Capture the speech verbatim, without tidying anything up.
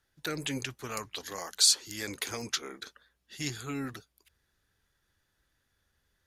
Attempting to pull out the rocks he encountered, he heard